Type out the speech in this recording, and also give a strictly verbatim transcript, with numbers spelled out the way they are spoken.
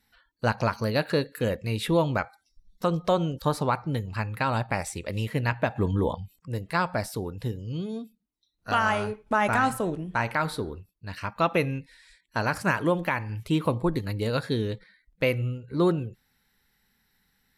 หลักๆเลยก็คือเกิดในช่วงแบบต้นๆทศวรรษหนึ่งพันเก้าร้อยแปดสิบอันนี้คือนับแบบหลวมๆหนึ่งพันเก้าร้อยแปดสิบถึงปลายปลายเก้าสิบปลายเก้าสิบนะครับก็เป็นลักษณะร่วมกันที่คนพูดถึงกันเยอะก็คือเป็นรุ่น